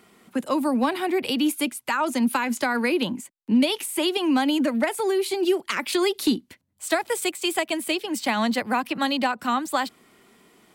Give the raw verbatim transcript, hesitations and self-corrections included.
With over one hundred eighty-six thousand five-star ratings, make saving money the resolution you actually keep. Start the sixty-second savings challenge at rocketmoney.com slash